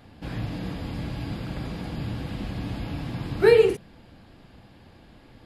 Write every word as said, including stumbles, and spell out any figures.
Greetings.